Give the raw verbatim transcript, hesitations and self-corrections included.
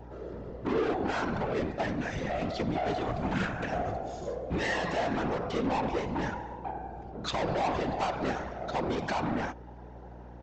รูปนามก็เป็นไปไหนจะมีประโยชน์มากแล้วแม้แต่มนุษย์ที่มองเห็นเนี่ยเขามองเห็นปั๊บเนี่ยเขามีกรรมเนี่ย